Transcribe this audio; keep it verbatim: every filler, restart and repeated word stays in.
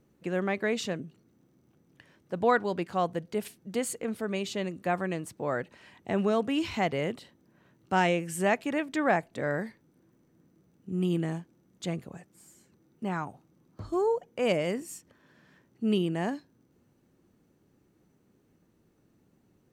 Regular migration. The board will be called the Dif- Disinformation Governance Board and will be headed by Executive Director Nina Jankowicz. Now, who is Nina